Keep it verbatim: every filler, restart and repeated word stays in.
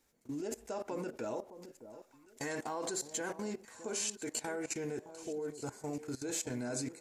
lift up on the belt, and I'll just gently push the carriage unit towards the home position. As you